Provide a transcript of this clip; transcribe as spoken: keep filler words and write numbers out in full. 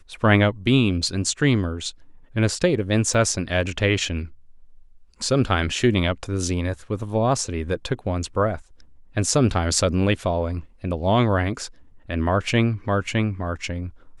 sprang up beams and streamers in a state of incessant agitation, sometimes shooting up to the zenith with a velocity that took one's breath, and sometimes suddenly falling into long ranks and marching, marching, marching,